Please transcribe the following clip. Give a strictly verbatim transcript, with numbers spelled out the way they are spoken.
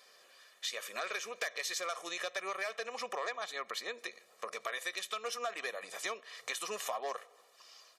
Si al final resulta que ese es el adjudicatario real, tenemos un problema, señor presidente, porque parece que esto no es una liberalización, que esto es un favor.